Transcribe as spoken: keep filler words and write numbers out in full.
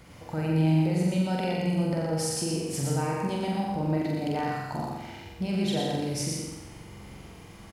Pokojne, bez mimoriadnych udalostí zvládneme ho pomerne ľahko. Nevyžaduje si